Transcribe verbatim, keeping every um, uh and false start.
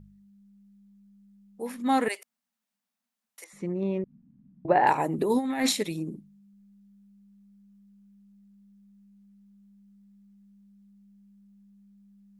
وفي مرت السنين وبقى عندهم عشرين.